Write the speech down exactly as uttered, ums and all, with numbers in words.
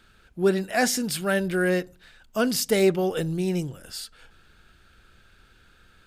would in essence render it unstable and meaningless.